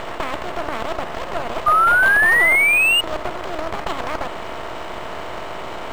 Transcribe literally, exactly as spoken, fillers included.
तुम्हारे बच्चे थोड़े